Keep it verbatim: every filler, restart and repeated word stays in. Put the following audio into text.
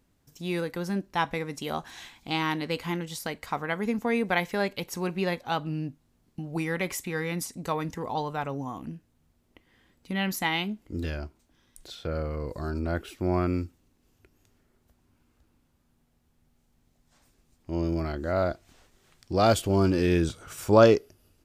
you, like it wasn't that big of a deal, and they kind of just like covered everything for you. But I feel like it would be like a m- weird experience going through all of that alone. Do you know what I'm saying? Yeah. So our next one, only one I got, last one is flight